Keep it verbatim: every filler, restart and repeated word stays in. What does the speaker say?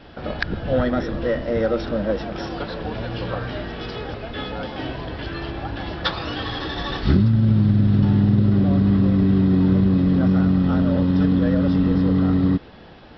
と思いますので、えー、よろしくお願いします。